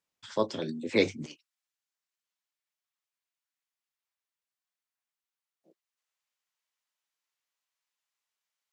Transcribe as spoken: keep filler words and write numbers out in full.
الفترة اللي فاتت دي.